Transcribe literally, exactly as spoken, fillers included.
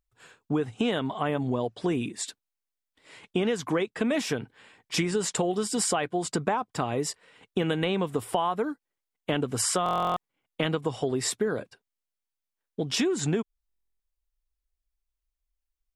With him I am well pleased. In his Great Commission, Jesus told his disciples to baptize in the name of the Father, and of the Son, and of the Holy Spirit. Well, Jews knew